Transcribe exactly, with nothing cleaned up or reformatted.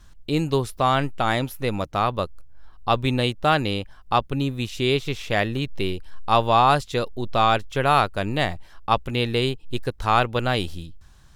Hindustan times they मताबक, अभिनेता ने अपनी विशेश शैली ते अवाज च उतार-चढ़ाऽ कन्नै अपने लेई इक थाह्‌र बनाई ही।